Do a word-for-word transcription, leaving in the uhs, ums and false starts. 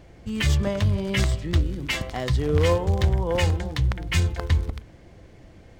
Each man's dream as he rolls